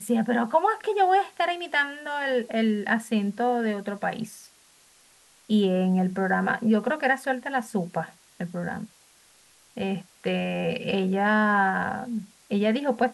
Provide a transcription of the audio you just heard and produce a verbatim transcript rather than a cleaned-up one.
decía, pero ¿cómo es que yo voy a estar imitando el, el acento de otro país? Y en el programa, yo creo que era Suelta la Sopa, el programa. Este, ella, ella dijo, pues,